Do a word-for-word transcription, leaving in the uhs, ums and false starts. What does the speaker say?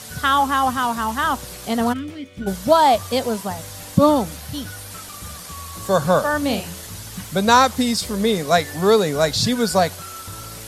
how, how, how, how, how. And when I went to what, it was like, boom, peace. For her. For me. But not peace for me. Like, really, like, she was like,